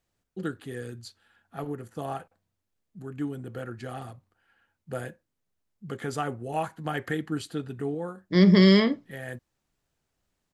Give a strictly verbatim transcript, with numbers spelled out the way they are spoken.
older kids, I would have thought we're doing the better job. But because I walked my papers to the door mm-hmm. and